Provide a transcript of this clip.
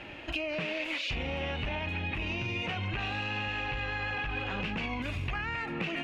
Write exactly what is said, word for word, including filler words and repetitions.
Share that beat of love. I wanna ride with